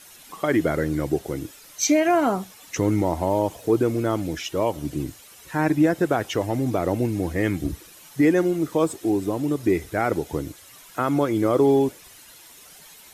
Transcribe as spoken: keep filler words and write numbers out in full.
کاری برای اینا بکنی. چرا؟ چون ماها خودمونم مشتاق بودیم. تربیت بچه هامون برامون مهم بود. دلمون میخواست اوضاعمون رو بهتر بکنیم. اما اینا رو